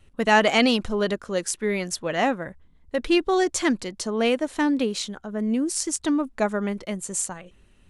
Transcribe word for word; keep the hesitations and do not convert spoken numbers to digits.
Without any political experience whatever, the people attempted to lay the foundation of a new system of government and society.